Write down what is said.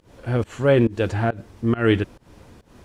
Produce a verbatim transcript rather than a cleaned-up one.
her friend that had married